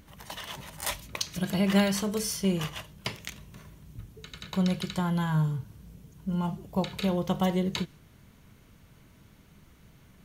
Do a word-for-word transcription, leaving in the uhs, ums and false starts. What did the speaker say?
Para carregar é só você conectar na numa qualquer outro aparelho que